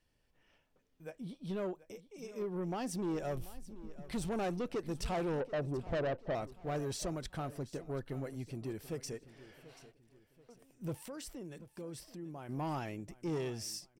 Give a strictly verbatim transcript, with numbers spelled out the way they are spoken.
You know, it, it reminds me of, because when I look at the title of your TEDx talk, why there's so much conflict at work and what you can do to fix it, the first thing that goes through my mind is